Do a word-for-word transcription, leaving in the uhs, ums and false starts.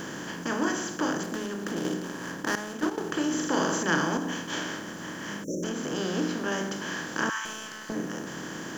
And what sports do you play? I don't play sports now at this age, but I